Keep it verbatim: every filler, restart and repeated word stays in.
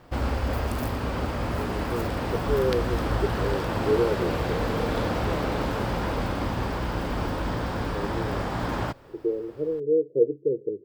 지금 하는 게 저부터 좀